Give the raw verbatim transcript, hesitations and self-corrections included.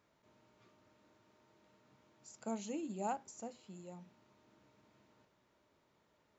скажи я софия